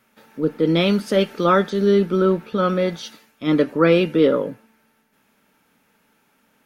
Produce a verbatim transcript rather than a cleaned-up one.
with the namesake largely blue plumage and a grey bill.